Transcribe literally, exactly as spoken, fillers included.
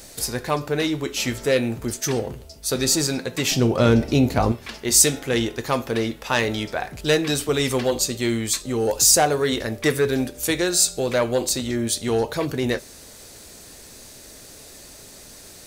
to the company, which you've then withdrawn. So this isn't additional earned income, it's simply the company paying you back. Lenders will either want to use your salary and dividend figures, or they'll want to use your company net